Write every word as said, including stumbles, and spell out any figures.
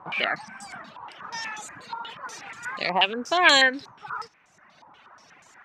There. They're having fun.